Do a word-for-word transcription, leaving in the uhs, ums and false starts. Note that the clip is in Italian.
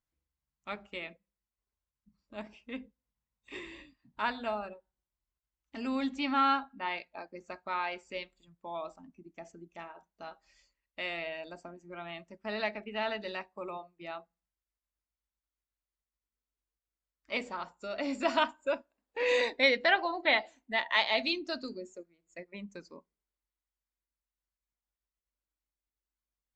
Ok, ok. Allora, l'ultima, dai, eh, questa qua è semplice, un po' sa anche di Cassa di Carta, eh, la sapete sicuramente. Qual è la capitale della Colombia? Esatto, esatto. Eh, però comunque dai, hai, hai vinto tu questo quiz, hai vinto tu.